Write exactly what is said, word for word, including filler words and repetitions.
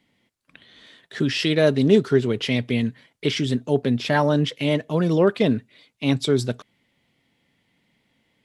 Kushida, the new Cruiserweight champion, issues an open challenge, and Oni Lorcan answers the